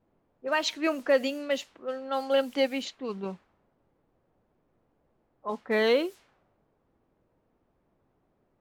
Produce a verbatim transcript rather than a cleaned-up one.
Eu acho que vi um bocadinho, mas não me lembro de ter visto tudo. Ok.